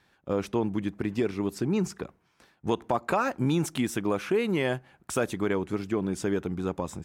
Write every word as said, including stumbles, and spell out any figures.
что он будет придерживаться Минска. Вот пока Минские соглашения, кстати говоря, утвержденные Советом Безопасности